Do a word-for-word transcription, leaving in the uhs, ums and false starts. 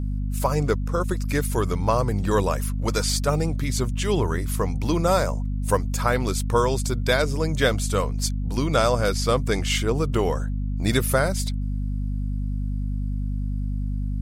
Find the perfect gift for the mom in your life with a stunning piece of jewelry from Blue Nile. From timeless pearls to dazzling gemstones, Blue Nile has something she'll adore. Need it fast?